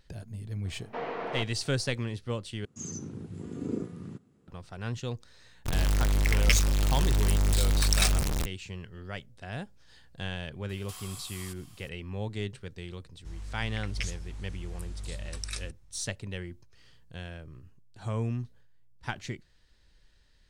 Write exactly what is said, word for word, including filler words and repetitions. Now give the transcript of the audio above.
that need, and we should. Hey, this first segment is brought to you not financial. Uh, Practical dot com is where you can go to start an application right there. Uh, whether you're looking to get a mortgage, whether you're looking to refinance, maybe maybe you're wanting to get a, a secondary um, home, Patrick.